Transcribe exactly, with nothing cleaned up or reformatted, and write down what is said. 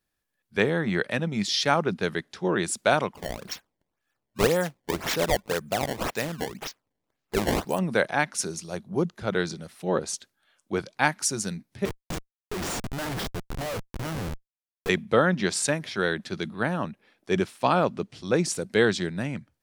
There your enemies shouted their victorious battle cries. There they set up their battle standards. They swung their axes like woodcutters in a forest. With axes and picks, they smashed the cars. They burned your sanctuary to the ground. They defiled the place that bears your name.